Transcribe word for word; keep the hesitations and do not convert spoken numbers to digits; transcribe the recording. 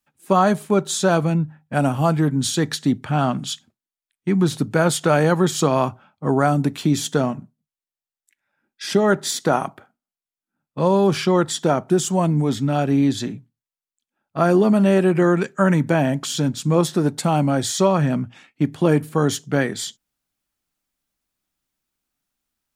five foot seven and one hundred sixty pounds. He was the best I ever saw around the Keystone. Shortstop. Oh, shortstop, this one was not easy. I eliminated er- Ernie Banks since most of the time I saw him, he played first base.